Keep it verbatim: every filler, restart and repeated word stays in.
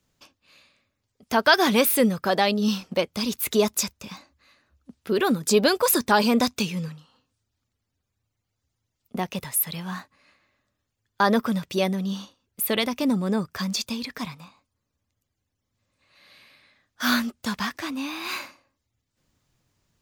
たかがレッスンの課題にべったり付き合っちゃって、プロの自分こそ大変だっていうのに。だけどそれはあの子のピアノにそれだけのものを感じているからね。ほんとバカね。